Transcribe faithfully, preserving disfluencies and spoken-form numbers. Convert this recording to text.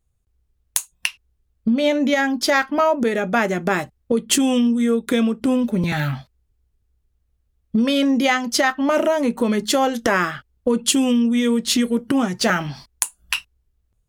Min dyang cak ma obedo abac abac ocung wiye okemo tung kunyango. Min dyang cak ma rangi kome col tar ocung wiye ociko tung acam.